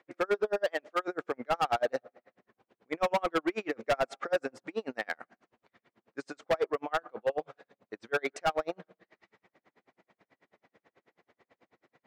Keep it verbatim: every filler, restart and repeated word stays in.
further and further from God, we no longer read of God's presence being there. This is quite remarkable. It's very telling.